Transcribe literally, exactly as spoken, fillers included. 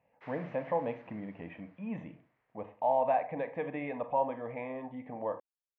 RingCentral makes communication easy. With all that connectivity in the palm of your hand, you can work